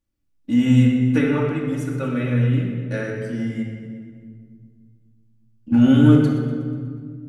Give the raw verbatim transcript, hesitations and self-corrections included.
E tem uma premissa também aí, é que muito